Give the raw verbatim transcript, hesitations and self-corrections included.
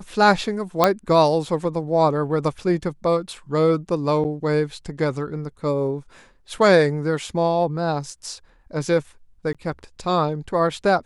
a flashing of white gulls over the water where the fleet of boats rode the low waves together in the cove, swaying their small masts as if they kept time to our steps.